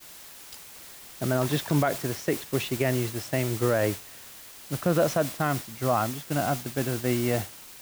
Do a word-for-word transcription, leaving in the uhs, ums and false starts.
And then I'll just come back to the sixth brush again, use the same grey. Because that's had time to dry, I'm just going to add a bit of the uh,